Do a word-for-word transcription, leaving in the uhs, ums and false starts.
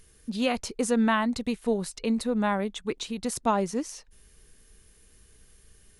Yet is a man to be forced into a marriage which he despises?